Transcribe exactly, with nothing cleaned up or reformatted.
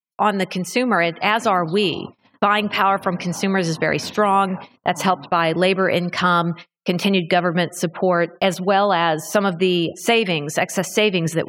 on the consumer, as are we. Buying power from consumers is very strong. That's helped by labor income, continued government support, as well as some of the savings, excess savings that